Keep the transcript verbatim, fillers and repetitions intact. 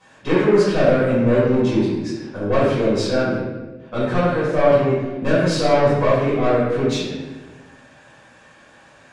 Deirdre was clever in maidly duties and wifely understanding, and Connachar thought he never saw with bodily honour preaching.